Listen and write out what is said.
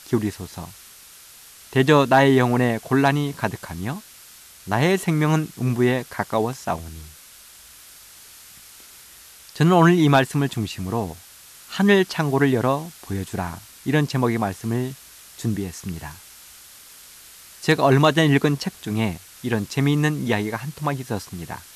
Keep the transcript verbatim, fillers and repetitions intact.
기울이소서. 대저 나의 영혼에 곤란이 가득하며 나의 생명은 음부에 가까워 싸우니. 저는 오늘 이 말씀을 중심으로 하늘 창고를 열어 보여주라, 이런 제목의 말씀을 준비했습니다. 제가 얼마 전에 읽은 책 중에 이런 재미있는 이야기가 한 토막 있었습니다.